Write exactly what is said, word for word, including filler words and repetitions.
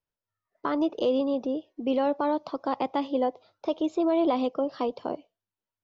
পানীত এৰি নিদি বিলৰ পাৰত থকা এটা শিলত ঠেকিচি মাৰি লাহেকৈ খাই থয়।